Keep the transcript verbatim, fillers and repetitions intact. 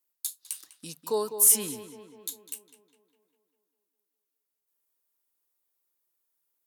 iko tii